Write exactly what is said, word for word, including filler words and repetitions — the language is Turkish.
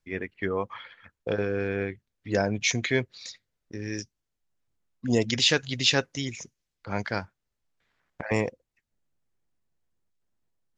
gerekiyor. Ee, Yani çünkü e, ya gidişat gidişat değil kanka. Hani